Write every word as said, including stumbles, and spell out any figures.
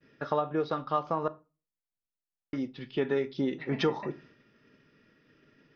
kalabiliyorsan kalsan zaten iyi. Türkiye'deki birçok